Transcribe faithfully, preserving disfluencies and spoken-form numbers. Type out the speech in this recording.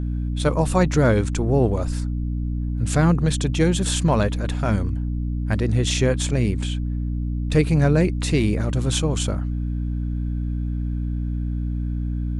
So off I drove to Walworth, and found Mister Joseph Smollett at home, and in his shirt sleeves, taking a late tea out of a saucer.